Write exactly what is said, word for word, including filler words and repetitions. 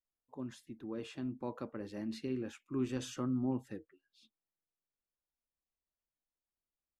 Constitueixen poca presència i les pluges són molt febles.